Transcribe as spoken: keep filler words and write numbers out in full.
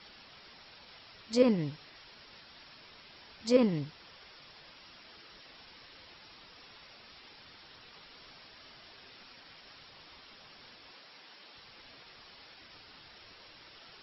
gin, gin.